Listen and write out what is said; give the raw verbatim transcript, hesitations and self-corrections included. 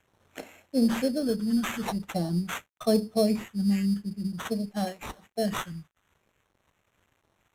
The civil administrative terms, coed poeth remained within the civil parish of Burson.